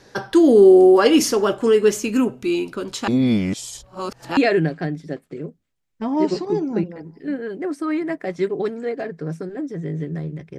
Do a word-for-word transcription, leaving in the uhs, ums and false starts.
Ma tu hai visto qualcuno di questi gruppi in concerto? いいし。リアルな感じだったよ。ああ、地獄っそうなんだ。ぽい感じ。うん、でもそういうなんか地獄、鬼の絵があるとか、そんなんじゃ全然ないんだけど。